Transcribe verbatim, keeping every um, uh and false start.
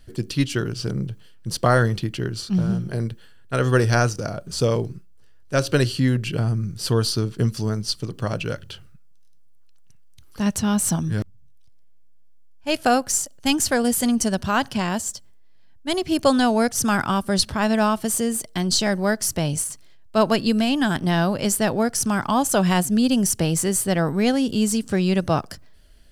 the teachers and inspiring teachers. Mm-hmm. Um, and not everybody has that. So that's been a huge um, source of influence for the project. That's awesome. Yeah. Hey folks, thanks for listening to the podcast. Many people know WorkSmart offers private offices and shared workspace, but what you may not know is that WorkSmart also has meeting spaces that are really easy for you to book.